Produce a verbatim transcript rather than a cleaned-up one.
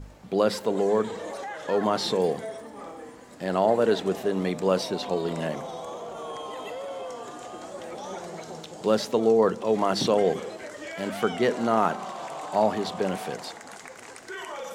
Bless the Lord, O my soul, and all that is within me, bless his holy name. Bless the Lord, O my soul, and forget not all his benefits,